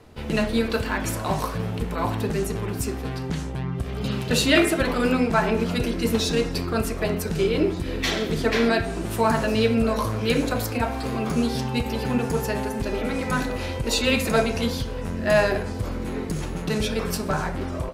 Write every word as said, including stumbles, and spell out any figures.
Energie untertags auch gebraucht wird, wenn sie produziert wird. Das Schwierigste bei der Gründung war eigentlich wirklich diesen Schritt konsequent zu gehen. Ich habe immer vorher daneben noch Nebenjobs gehabt und nicht wirklich hundert Prozent das Unternehmen gemacht. Das Schwierigste war wirklich, äh, den Schritt zu wagen.